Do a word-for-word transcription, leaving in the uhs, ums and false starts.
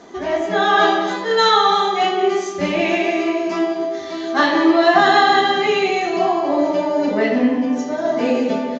There's not long in despair, unworthy, oh, winds bloody.